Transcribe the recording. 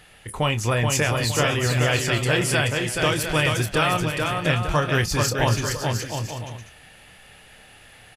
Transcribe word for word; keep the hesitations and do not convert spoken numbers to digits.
Queensland, Queensland, South Australia and the A C T saying those plans are done and progress is on.